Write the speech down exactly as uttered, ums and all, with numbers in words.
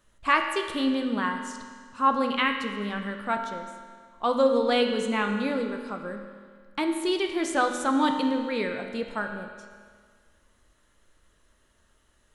Patsy came in last, hobbling actively on her crutches, although the leg was now nearly recovered, and seated herself somewhat in the rear of the apartment.